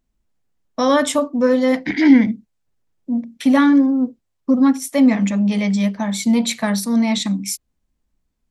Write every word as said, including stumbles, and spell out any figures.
Valla çok böyle plan kurmak istemiyorum çok geleceğe karşı. Ne çıkarsa onu yaşamak istiyorum.